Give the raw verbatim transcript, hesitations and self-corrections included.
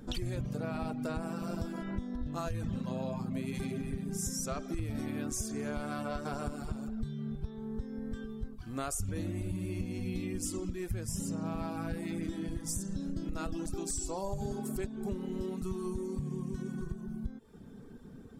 que retrata a enorme sapiência nas leis universais, na luz do sol fecundo.